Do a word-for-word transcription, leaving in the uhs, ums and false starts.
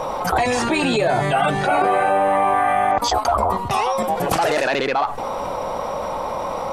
Expedia dot com